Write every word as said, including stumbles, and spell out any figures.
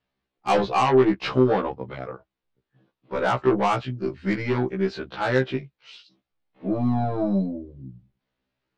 I was already torn on the matter, but after watching the video in its entirety, ooh,